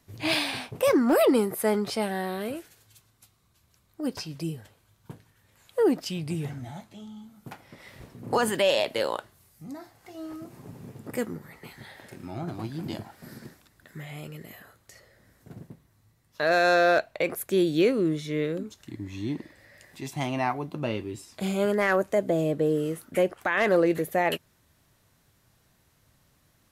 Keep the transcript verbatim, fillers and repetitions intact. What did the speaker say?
Good morning, sunshine. What you doing? What you doing? Nothing. What's Dad doing? Nothing. Good morning. Good morning. What you doing? I'm hanging out. Uh, excuse you. Excuse you. Just hanging out with the babies. Hanging out with the babies. They finally decided.